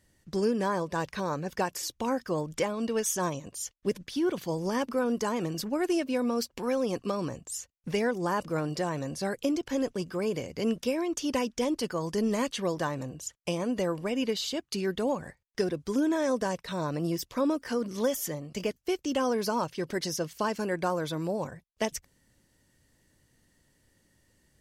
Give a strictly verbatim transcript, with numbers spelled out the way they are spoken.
Blue Nile dot com have got sparkle down to a science with beautiful lab-grown diamonds worthy of your most brilliant moments. Their lab-grown diamonds are independently graded and guaranteed identical to natural diamonds, and they're ready to ship to your door. Go to Blue Nile dot com and use promo code LISTEN to get fifty dollars off your purchase of five hundred dollars or more. That's